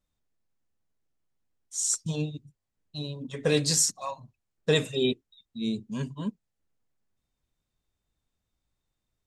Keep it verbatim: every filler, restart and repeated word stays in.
Sim, sim, de predição, prever. E- Uhum.